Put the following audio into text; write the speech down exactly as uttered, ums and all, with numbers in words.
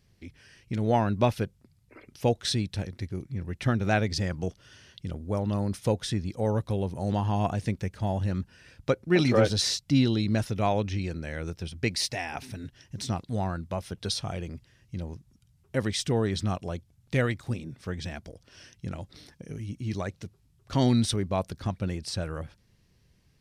You know, Warren Buffett, folksy, to, to go, you know, return to that example, you know, well-known, folksy, the Oracle of Omaha, I think they call him. But really, right. There's a steely methodology in there, that there's a big staff, and it's not Warren Buffett deciding, you know, every story is not like Dairy Queen, for example. You know, he, he liked the cones, so he bought the company, et cetera.